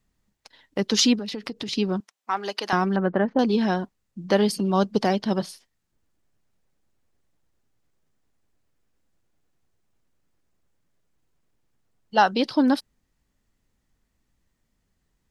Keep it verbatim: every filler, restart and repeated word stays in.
توشيبا، شركة توشيبا عاملة كده، عاملة مدرسة ليها تدرس المواد بتاعتها بس. لا، بيدخل نفس.